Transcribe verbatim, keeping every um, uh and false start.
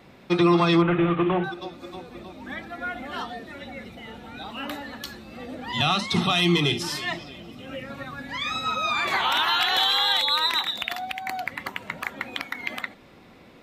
മുന്നോട്ട് നിൽക്കുന്നു. Last five minutes.